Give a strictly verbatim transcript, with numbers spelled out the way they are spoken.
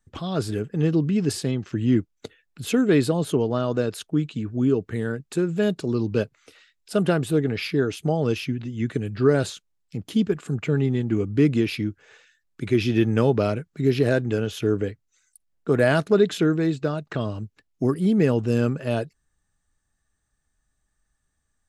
positive, and it'll be the same for you. But surveys also allow that squeaky wheel parent to vent a little bit. Sometimes they're going to share a small issue that you can address and keep it from turning into a big issue because you didn't know about it, because you hadn't done a survey. Go to athletic surveys dot com or email them at